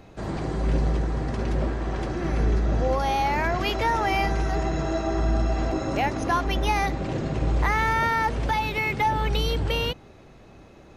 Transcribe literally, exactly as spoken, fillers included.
Where are we going? We aren't stopping yet. Ah, spider, don't eat me.